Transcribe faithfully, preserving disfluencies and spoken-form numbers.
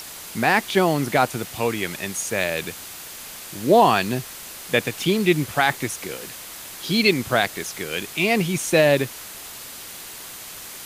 Mac Jones got to the podium and said, one, that the team didn't practice good. He didn't practice good. And he said